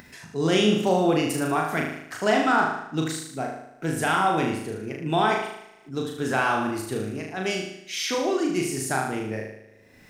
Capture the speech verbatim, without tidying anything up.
Lean forward into the microphone. Clemmer looks like bizarre when he's doing it. Mike looks bizarre when he's doing it. I mean, surely this is something that